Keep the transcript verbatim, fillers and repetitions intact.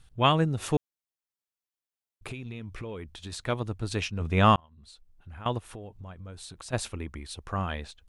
while in the fort, keenly employed to discover the position of the arms and how the fort might most successfully be surprised.